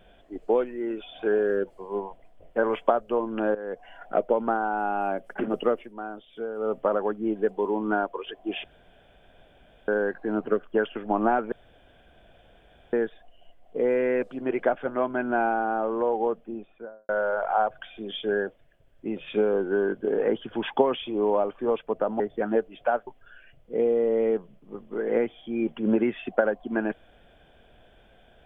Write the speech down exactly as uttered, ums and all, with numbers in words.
οι πόλεις, ε, τέλος πάντων ε, ακόμα κτηνοτρόφιμα ε, παραγωγή δεν μπορούν να προσεγγίσουν ε, κτηνοτροφικές τους μονάδες. Ε, πλημμυρικά φαινόμενα λόγω της ε, αύξησης ε, της, ε, ε, έχει φουσκώσει ο Αλφιός ποταμός, έχει ανέβει στάθου, ε, έχει πλημμυρίσει παρακείμενες